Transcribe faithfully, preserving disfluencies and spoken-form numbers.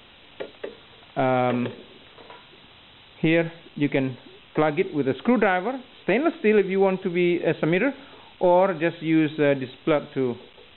Um, here you can plug it with a screwdriver, stainless steel if you want to be as a mirror, or just use uh, this plug to